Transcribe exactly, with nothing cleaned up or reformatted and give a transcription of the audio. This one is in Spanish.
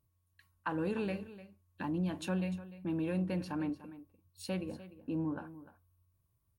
Al oírle, la niña Chole me miró intensamente, seria y muda.